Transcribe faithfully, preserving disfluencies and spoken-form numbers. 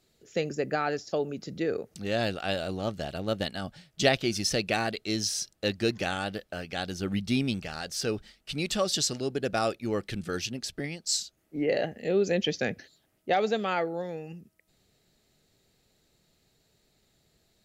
things that God has told me to do. Yeah, I, I love that. I love that. Now, Jackie, as you said, God is a good God. Uh, God is a redeeming God. So can you tell us just a little bit about your conversion experience? Yeah, it was interesting. Yeah, I was in my room